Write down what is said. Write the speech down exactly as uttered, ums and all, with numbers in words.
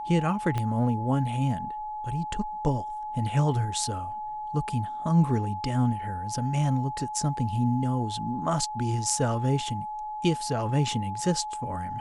He had offered him only one hand, but he took both and held her so, looking hungrily down at her as a man looks at something he knows must be his salvation, if salvation exists for him.